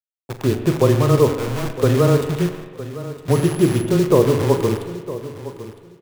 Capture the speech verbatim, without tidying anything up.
ଏତେ ପରିମାଣର କରିବାର ଅଛି ଯେ ମୁଁ ଟିକିଏ ବିଚଳିତ ଅନୁଭବ କରୁଛି।